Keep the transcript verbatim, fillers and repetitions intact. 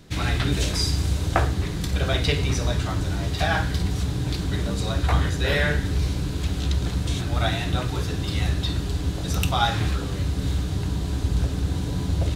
when I do this. But if I take these electrons and I attack, bring those electrons there, and what I end up with at the end is a five inverter.